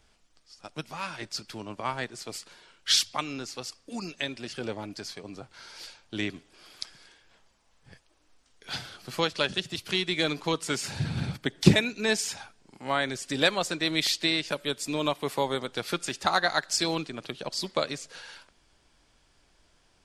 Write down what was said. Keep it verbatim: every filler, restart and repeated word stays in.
Das hat mit Wahrheit zu tun und Wahrheit ist was Spannendes, was unendlich relevant ist für unser Leben. Bevor ich gleich richtig predige, ein kurzes Bekenntnis meines Dilemmas, in dem ich stehe. Ich habe jetzt nur noch, bevor wir mit der vierzig Tage Aktion, die natürlich auch super ist,